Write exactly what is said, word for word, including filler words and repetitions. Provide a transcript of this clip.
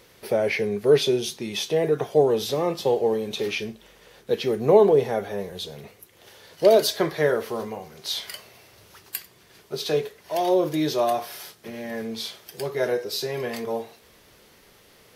fashion versus the standard horizontal orientation that you would normally have hangers in. Let's compare for a moment. Let's take all of these off and look at it at the same angle.